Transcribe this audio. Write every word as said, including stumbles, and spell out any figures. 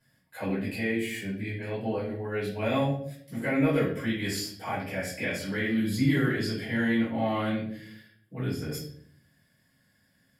Color decay should be available everywhere as well. We've got another previous podcast guest. Ray Luzier is appearing on, what is this?